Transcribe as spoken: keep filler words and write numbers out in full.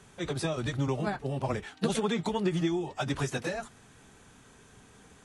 Et comme ça, dès que nous l'aurons, voilà. on pourra en parler. Donc, on se demandait une commande des vidéos à des prestataires.